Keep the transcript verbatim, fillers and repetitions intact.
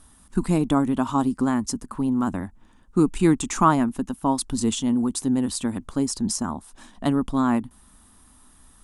Fouquet darted a haughty glance at the Queen Mother, who appeared to triumph at the false position in which the minister had placed himself, and replied,